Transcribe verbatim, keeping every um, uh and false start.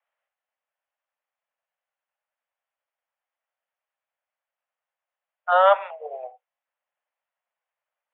Amo.